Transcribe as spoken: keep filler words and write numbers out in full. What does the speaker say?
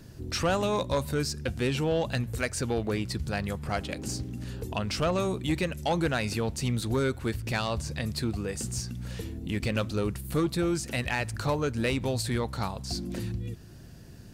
Trello offers a visual and flexible way to plan your projects. On Trello, you can organize your team's work with cards and to-do lists. You can upload photos and add colored labels to your cards.